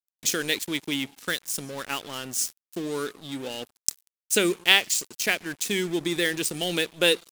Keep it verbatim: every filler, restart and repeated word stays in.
make sure next week we print some more outlines for you all. So Acts chapter two will be there in just a moment, but